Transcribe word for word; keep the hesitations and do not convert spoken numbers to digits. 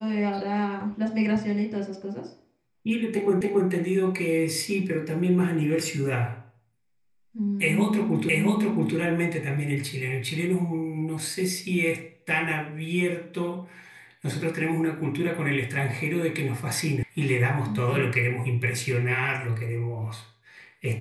de ahora las migraciones y todas esas cosas? Y le tengo, tengo entendido que sí, pero también más a nivel ciudad. Es otro, cultu- es Mm, otro culturalmente también el chileno. El chileno es un- no sé si es tan abierto. Nosotros tenemos una cultura con el extranjero de que nos fascina y le damos todo, lo ok. queremos impresionar, lo queremos.